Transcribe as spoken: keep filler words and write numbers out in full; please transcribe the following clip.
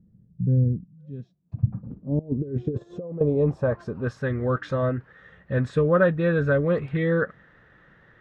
The just all there's just so many insects that this thing works on. And so what I did is I went here